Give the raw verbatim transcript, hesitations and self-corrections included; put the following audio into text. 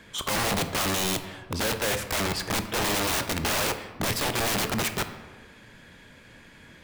s komoditami, s é té efkami, s kryptomenami a tak ďalej. Nechcem to mať akoby špe...